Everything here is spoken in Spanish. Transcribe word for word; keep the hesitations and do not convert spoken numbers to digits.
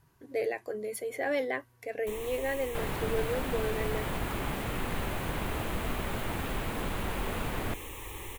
de la condesa Isabela, que reniega del matrimonio por ganar.